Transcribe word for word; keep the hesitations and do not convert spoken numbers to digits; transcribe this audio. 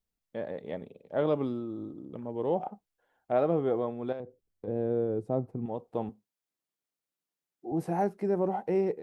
يعني اغلب ال... لما بروح اغلبها بيبقى مولات، آه، ساعات في المقطم، وساعات كده بروح ايه